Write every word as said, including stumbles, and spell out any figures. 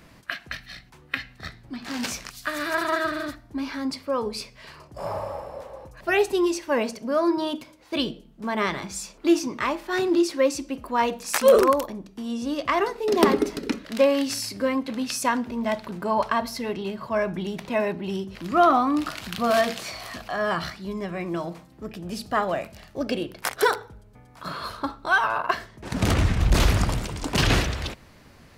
My hands. Ah, my hands froze. First thing is first, we'll need three bananas. Listen, I find this recipe quite simple and easy. I don't think that there is going to be something that could go absolutely horribly, terribly wrong, but uh, you never know. Look at this power. Look at it. Huh.